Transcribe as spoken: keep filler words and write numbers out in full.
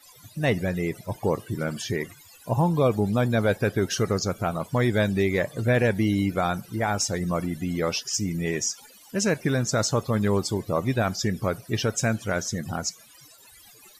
negyven év a korkülönbség. A Hangalbum Nagy Nevetetők sorozatának mai vendége Verebélyi Iván, Jászai Mari díjas színész. ezerkilencszázhatvannyolc óta a Vidám Színpad és a Centrál Színház